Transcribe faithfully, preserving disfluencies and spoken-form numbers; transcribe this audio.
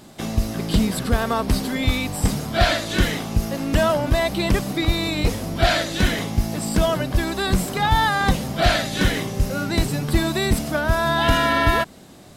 The keys crime off the streets, Benji! And no man can defeat, Benji! It's soaring through the sky, Benji! Listen to this cry.